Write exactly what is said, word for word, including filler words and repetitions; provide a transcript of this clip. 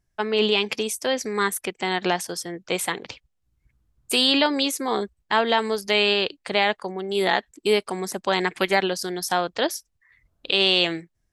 Familia en Cristo es más que tener lazos en- de sangre. Sí, lo mismo. Hablamos de crear comunidad y de cómo se pueden apoyar los unos a otros. Em,